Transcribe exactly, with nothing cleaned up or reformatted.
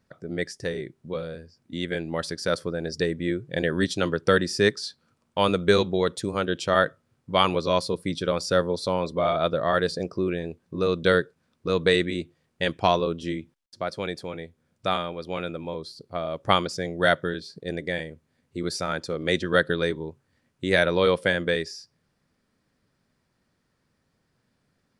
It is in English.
The mixtape was even more successful than his debut, and it reached number thirty-six on the Billboard two hundred chart. Von was also featured on several songs by other artists, including Lil Durk, Lil Baby, and Paulo G. By twenty twenty, Von was one of the most uh, promising rappers in the game. He was signed to a major record label. He had a loyal fan base.